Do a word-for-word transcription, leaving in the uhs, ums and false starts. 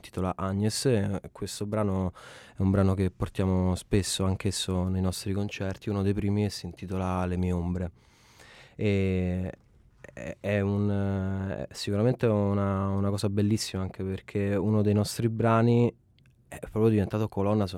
titola Agnes. Questo brano è un brano che portiamo spesso anch'esso nei nostri concerti, uno dei primi, e si intitola Le mie ombre. E è un, sicuramente una, una cosa bellissima, anche perché uno dei nostri brani è proprio diventato colonna